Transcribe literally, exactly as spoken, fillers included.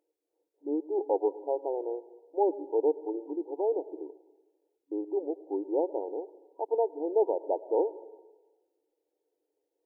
এইটো অৱস্থাৰ কাৰণে মই বিপদত পৰিম বুলি ভবাই নাছিলোঁ। এইটো মোক কৈ দিয়াৰ কাৰণে আপোনাক ধন্যবাদ ডাক্তৰ।